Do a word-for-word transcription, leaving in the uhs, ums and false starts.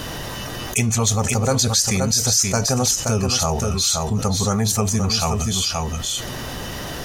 Entre els vertebrats extints destaquen els pterosaures, contemporanis dels dinosaures.